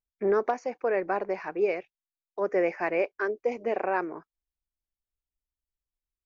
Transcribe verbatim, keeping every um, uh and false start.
No pases por el bar de Javier, o te dejaré antes de Ramos.